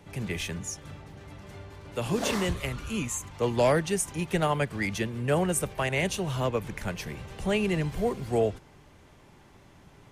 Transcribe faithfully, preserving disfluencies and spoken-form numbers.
conditions. The Ho Chi Minh and East, the largest economic region known as the financial hub of the country, playing an important role